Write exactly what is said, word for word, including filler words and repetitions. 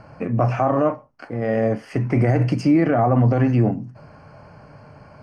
بتحرك آه، في اتجاهات كتير على مدار اليوم.